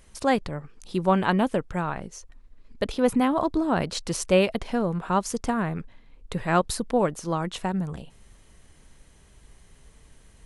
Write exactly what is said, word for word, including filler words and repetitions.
Later, he won another prize, but he was now obliged to stay at home half the time to help support the large family.